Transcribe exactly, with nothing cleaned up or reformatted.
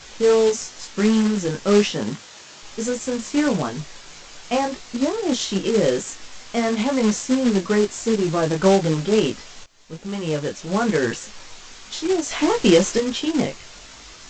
hills, streams, and ocean, is a sincere one. And young as she is, and having seen the great city by the Golden Gate, with many of its wonders, she is happiest in Cheenik.